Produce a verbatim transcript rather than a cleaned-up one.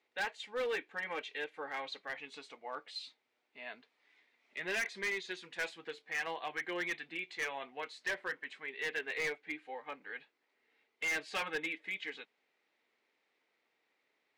that's really pretty much it for how a suppression system works. And in the next mini system test with this panel, I'll be going into detail on what's different between it and the A F P four hundred, and some of the neat features.